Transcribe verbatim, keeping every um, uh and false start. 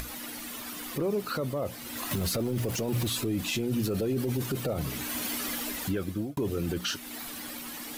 Prorok Habakuk na samym początku swojej księgi zadaje Bogu pytanie: jak długo będę krzyczył?